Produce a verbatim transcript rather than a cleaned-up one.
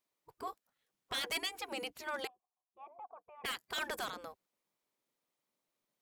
പതിനഞ്ച് മിനിറ്റിനുള്ളിൽ എന്റെ കുട്ടിയുടെ അക്കൗണ്ട് തുറന്നു.